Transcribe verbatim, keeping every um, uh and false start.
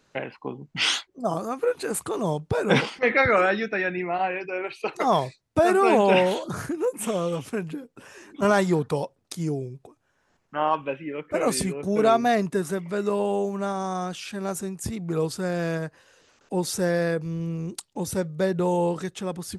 Francesco. No, Francesco no, però... Mi cago, aiuta gli animali. No, però... non so, Francesco. Non aiuto chiunque. No, vabbè, sì, l'ho capito, però sicuramente se vedo una scena sensibile o se... o se, mh, o se vedo che c'è la possibilità